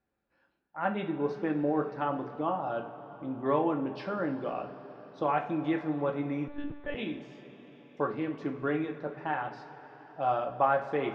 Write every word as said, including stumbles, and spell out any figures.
I need to go spend more time with God and grow and mature in God so I can give him what he needs in faith for him to bring it to pass uh, by faith.